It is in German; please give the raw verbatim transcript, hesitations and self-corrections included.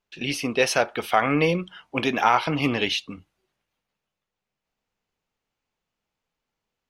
ließ ihn deshalb gefangen nehmen und in Aachen hinrichten.